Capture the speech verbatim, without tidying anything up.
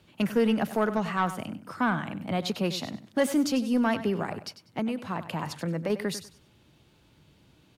including affordable housing, crime, and education. Listen to You Might Be Right, a new podcast from the Baker